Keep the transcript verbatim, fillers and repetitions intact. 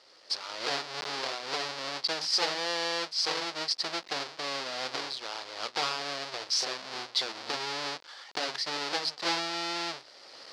So when I just said, say this to the people of Israel, and sent me to you, Exodus three.